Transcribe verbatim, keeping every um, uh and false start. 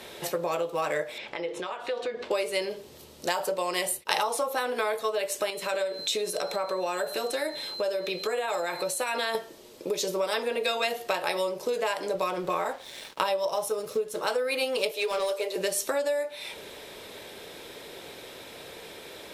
for bottled water, and it's not filtered poison. That's a bonus. I also found an article that explains how to choose a proper water filter, whether it be Brita or Aquasana, which is the one I'm going to go with, but I will include that in the bottom bar. I will also include some other reading if you want to look into this further.